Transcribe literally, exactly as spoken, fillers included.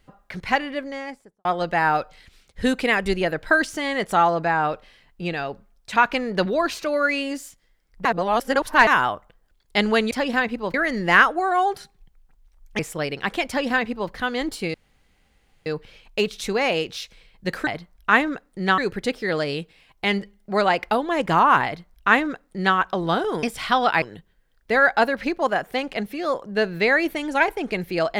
competitiveness. It's all about who can outdo the other person. It's all about, you know, talking the war stories. Out. And when you tell you how many people, if you're in that world, isolating. I can't tell you how many people have come into H two H, the crew. I'm not particularly, and we're like, oh my God, I'm not alone. It's hella. I, there are other people that think and feel the very things I think and feel. And